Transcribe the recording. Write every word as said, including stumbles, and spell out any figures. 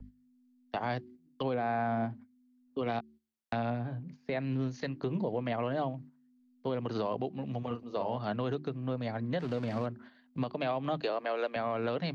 Trời ơi, tôi là tôi là sen sen cứng của con mèo luôn đấy không? Tôi là một giỏ bụng một, một giỏ hả nuôi thú cưng nuôi mèo nhất là nuôi mèo luôn. Mà có mèo ông nó kiểu mèo là mèo lớn hay